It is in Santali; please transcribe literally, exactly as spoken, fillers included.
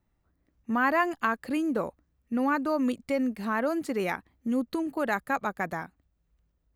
ᱢᱟᱨᱟᱝ ᱟᱠᱷᱨᱤᱧ ᱫᱚ ᱱᱚᱣᱟ ᱫᱚ ᱢᱤᱫᱴᱟᱝ ᱜᱷᱟᱸᱨᱚᱧᱡᱽ ᱨᱮᱭᱟᱜ ᱧᱩᱛᱩᱢ ᱠᱚ ᱨᱟᱠᱟᱵ ᱟᱠᱟᱫᱟ ᱾